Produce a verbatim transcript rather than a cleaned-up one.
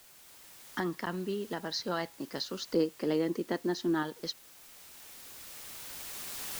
En canvi, la versió ètnica sosté que la identitat nacional és